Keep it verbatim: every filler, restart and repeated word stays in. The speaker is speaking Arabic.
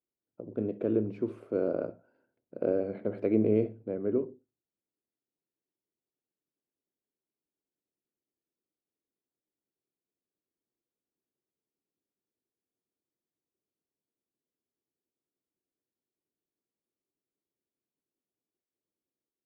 ممكن نتكلم نشوف آآ إحنا محتاجين إيه نعمله؟